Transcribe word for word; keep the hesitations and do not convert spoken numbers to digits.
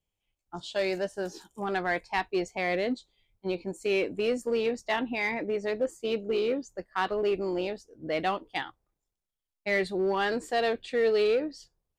I'll show you, this is one of our Tappy's Heritage. And you can see these leaves down here. These are the seed leaves, the cotyledon leaves. They don't count. Here's one set of true leaves.